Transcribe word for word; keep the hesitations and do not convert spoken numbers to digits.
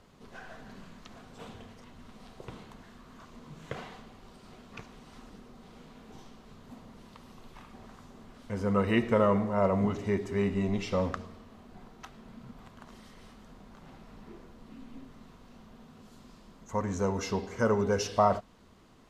Ezen a héten, már a múlt hét végén is a farizeusok, Heródes párt